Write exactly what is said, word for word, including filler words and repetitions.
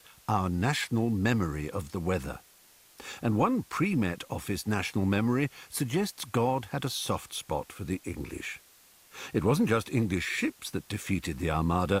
our national memory of the weather. And one pre-Met Office national memory suggests God had a soft spot for the English. It wasn't just English ships that defeated the Armada,